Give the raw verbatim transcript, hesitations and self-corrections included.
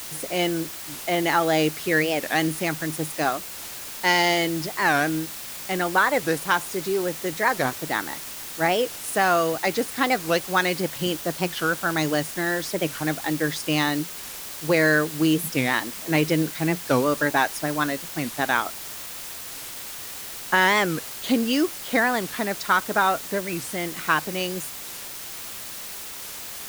in in L A, period, and San Francisco. And um, and a lot of this has to do with the drug epidemic, right? So I just kind of like wanted to paint the picture for my listeners so they kind of understand where we stand. And I didn't kind of go over that, so I wanted to point that out. Um, can you, Carolyn, kind of talk about the recent happenings?